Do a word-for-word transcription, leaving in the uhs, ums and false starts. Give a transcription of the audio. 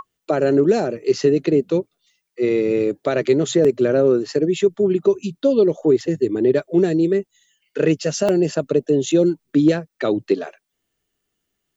para anular ese decreto, eh, para que no sea declarado de servicio público, y todos los jueces, de manera unánime, rechazaron esa pretensión vía cautelar.